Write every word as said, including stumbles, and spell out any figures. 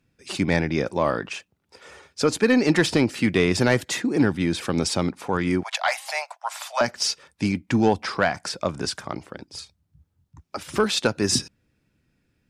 humanity at large. So it's been an interesting few days, and I have two interviews from the summit for you, which I think reflects the dual tracks of this conference. First up is